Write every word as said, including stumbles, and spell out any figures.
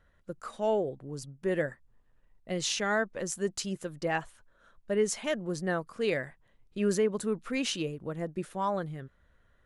The cold was bitter, as sharp as the teeth of death, but his head was now clear. He was able to appreciate what had befallen him.